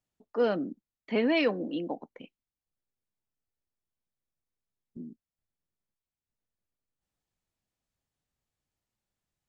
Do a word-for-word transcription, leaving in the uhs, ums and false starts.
조금 대회용인 것 같아. 음.